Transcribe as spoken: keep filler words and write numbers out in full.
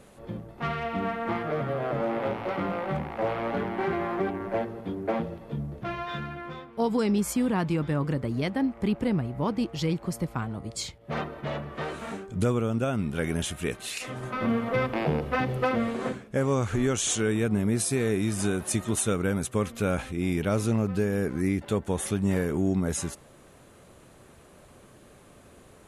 Ovu emisiju Radio Beograda jedan priprema i vodi Željko Stefanović. Dobar vam dan, dragi naši prijatelji. Evo još jedna emisija iz ciklusa Vreme sporta i razonode, i to poslednje u mesec